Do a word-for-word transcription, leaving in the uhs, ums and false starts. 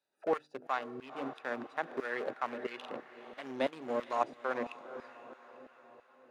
forced to find medium-term temporary accommodation, and many more lost furnishings.